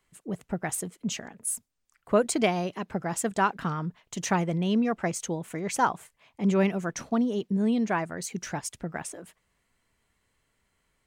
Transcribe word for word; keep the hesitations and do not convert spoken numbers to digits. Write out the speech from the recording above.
with Progressive Insurance. Quote today at progressive dot com to try the Name Your Price tool for yourself and join over twenty-eight million drivers who trust Progressive.